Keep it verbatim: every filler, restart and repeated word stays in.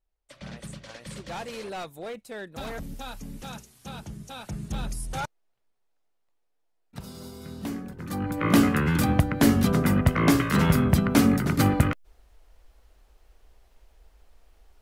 Nice, nice. Scotty La Voiter Neuer. Ha, ha, ha, ha, ha, stop.